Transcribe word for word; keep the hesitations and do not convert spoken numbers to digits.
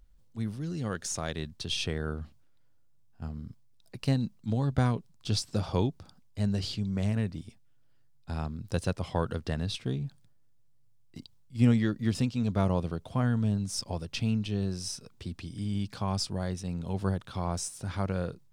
we really are excited to share, um, again, more about just the hope and the humanity um, that's at the heart of dentistry. You know, you're you're thinking about all the requirements, all the changes, P P E costs rising, overhead costs, how to